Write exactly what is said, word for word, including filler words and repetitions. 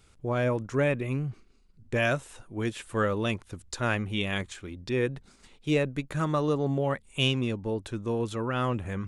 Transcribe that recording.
While dreading death, which for a length of time he actually did, he had become a little more amiable to those around him,